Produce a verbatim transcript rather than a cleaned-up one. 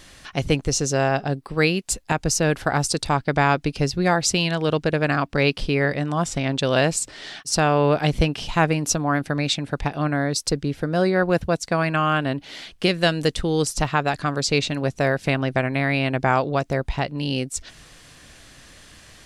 I think this is a, a great episode for us to talk about because we are seeing a little bit of an outbreak here in Los Angeles. So I think having some more information for pet owners to be familiar with what's going on and give them the tools to have that conversation with their family veterinarian about what their pet needs.